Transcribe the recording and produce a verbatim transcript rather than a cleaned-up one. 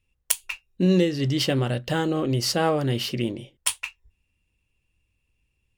nne zidisha mara tano ni sawa na ishirini.